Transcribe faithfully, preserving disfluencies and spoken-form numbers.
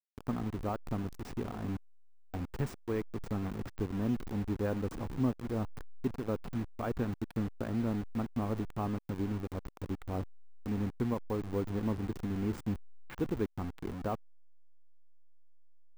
von an gesagt haben, es ist hier ein, ein Testprojekt, sozusagen ein Experiment, und wir werden das auch immer wieder iterativ weiterentwickeln, verändern, manchmal radikal, manchmal weniger radikal. Und in den Filmerfolgen wollten wir immer so ein bisschen die nächsten Schritte bekannt geben.